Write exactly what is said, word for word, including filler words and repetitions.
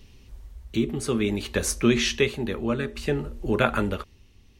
Ebenso wenig das Durchstechen der Ohrläppchen oder andere.